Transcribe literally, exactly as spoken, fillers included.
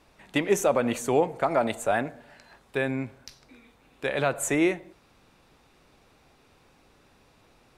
Dem ist aber nicht so, kann gar nicht sein, denn der L H C